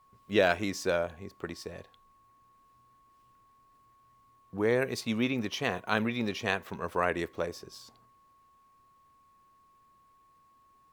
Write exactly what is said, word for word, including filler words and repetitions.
Yeah, he's uh, he's pretty sad. Where is he reading the chat? I'm reading the chat from a variety of places.